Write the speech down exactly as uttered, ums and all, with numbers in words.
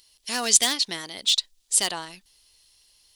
"How is that managed?" said I.